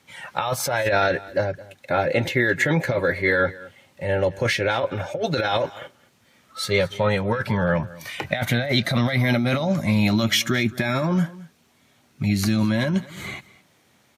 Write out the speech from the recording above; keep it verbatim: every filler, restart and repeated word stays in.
outside uh, uh, uh, interior trim cover here, and it'll push it out and hold it out so you have plenty of working room. After that, you come right here in the middle and you look straight down. Let me zoom in.